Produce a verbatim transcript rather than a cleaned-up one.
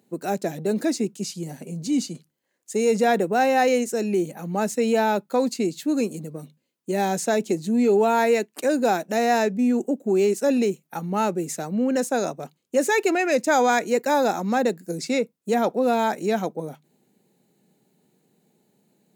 buƙata don kashe kishina, in ji shi. Sai ya ja da baya ya yi tsalle, amma sai ya kauce curin inabin. Ya sake juyowa ya ƙirga ɗaya biyu uku ya yi tsalle, amma bai samu nasara ba. Ya sake maimaitawa ya ƙara, amma daga ƙarshe ya haƙura ya haƙura.